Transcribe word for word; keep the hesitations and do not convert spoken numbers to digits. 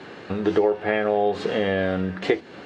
the door panels and kick